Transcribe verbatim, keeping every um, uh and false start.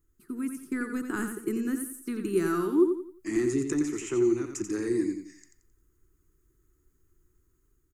who is here with us in the studio. Angie, thanks for showing up today. And